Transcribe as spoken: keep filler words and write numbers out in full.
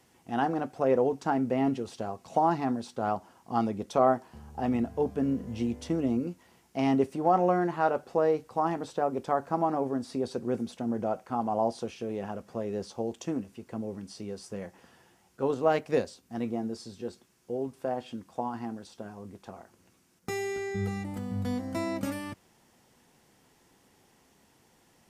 and I'm going to play it old-time banjo style, clawhammer style on the guitar. I'm in open G tuning, and if you want to learn how to play clawhammer style guitar, come on over and see us at rhythm strummer dot com. I'll also show you how to play this whole tune if you come over and see us there. It goes like this, and again, this is just old-fashioned clawhammer style guitar.